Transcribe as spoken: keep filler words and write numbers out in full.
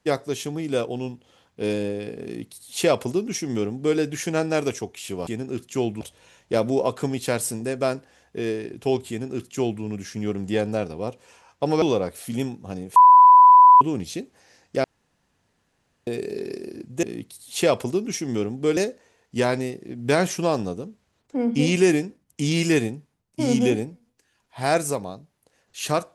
yaklaşımıyla onun e, şey yapıldığını düşünmüyorum. Böyle düşünenler de çok kişi var. Tolkien'in ırkçı olduğu, ya bu akım içerisinde ben e, Tolkien'in ırkçı olduğunu düşünüyorum diyenler de var. Ama ben olarak film hani olduğun için yani e, de, şey yapıldığını düşünmüyorum. Böyle yani ben şunu anladım. Hı hı. İyilerin, iyilerin, Hı hı. iyilerin her zaman şart